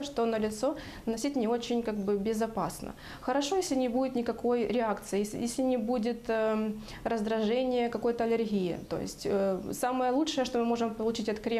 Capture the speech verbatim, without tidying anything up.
что на лицо наносить не очень как бы безопасно. Хорошо, если не будет никакой реакции, если, если не будет э, раздражения, какой-то аллергии. То есть э, самое лучшее, что мы можем получить от крема,